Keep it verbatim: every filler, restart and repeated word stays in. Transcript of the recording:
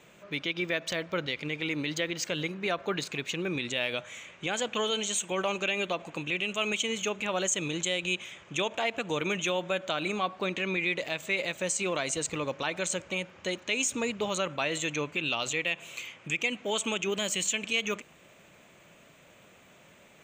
पीके की वेबसाइट पर देखने के लिए मिल जाएगी, जिसका लिंक भी आपको डिस्क्रिप्शन में मिल जाएगा। यहाँ से आप थोड़ा सा नीचे स्क्रॉल डाउन करेंगे तो आपको कंप्लीट इन्फॉर्मेशन इस जॉब के हवाले से मिल जाएगी। जॉब टाइप है गवर्नमेंट जॉब है। तालीम आपको इंटरमीडिएट, एफए, एफएससी और आईसीएस के लोग अप्लाई कर सकते हैं। तेईस मई दो हज़ार बाईस जो जॉब की लास्ट डेट है। वीकेंड पोस्ट मौजूद है। असिस्टेंट की है जो